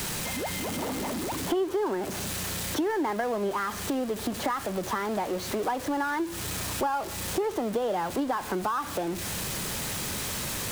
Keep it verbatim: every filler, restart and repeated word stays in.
Hey Zoomers, do you remember when we asked you to keep track of the time that your streetlights went on? Well, here's some data we got from Boston.